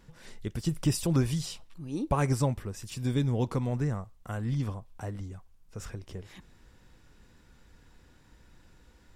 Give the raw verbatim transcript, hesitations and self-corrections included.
Et petite question de vie. Oui. Par exemple, si tu devais nous recommander un, un livre à lire, ça serait lequel ?